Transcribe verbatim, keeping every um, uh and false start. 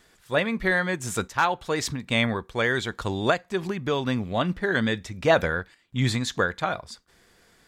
Flaming Pyramids is a tile placement game where players are collectively building one pyramid together using square tiles.